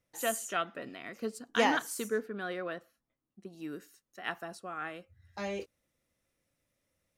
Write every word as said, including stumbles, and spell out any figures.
just jump in there because yes. I'm not super familiar with the youth, the F S Y. I